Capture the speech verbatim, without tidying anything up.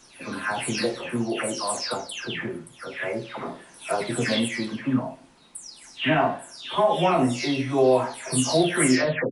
and happy, let's do what we asked to do, okay? Uh, because many students do not. Now, part one is your compulsory essay.